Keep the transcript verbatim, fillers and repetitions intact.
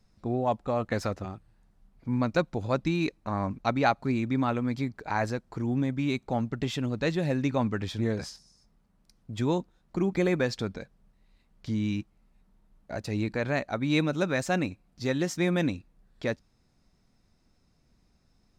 तो वो आपका कैसा था? मतलब बहुत ही आ, अभी आपको ये भी मालूम है कि एज अ क्रू में भी एक कंपटीशन होता है जो हेल्दी कंपटीशन yes. होता है, जो क्रू के लिए बेस्ट होता है कि अच्छा ये कर रहा है अभी, ये मतलब वैसा नहीं, जेलस वे में नहीं, क्या